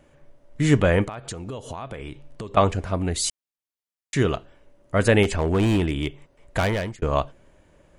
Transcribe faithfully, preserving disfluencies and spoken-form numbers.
日本人把整个华北都当成他们的市了，而在那场瘟疫里，感染者